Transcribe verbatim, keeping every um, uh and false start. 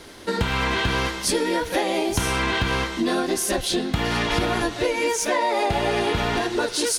To your face, no deception. You're the biggest fake. That much is